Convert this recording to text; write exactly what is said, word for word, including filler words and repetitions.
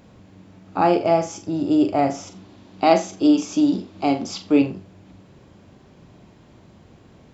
I S E A S S A C and SPRING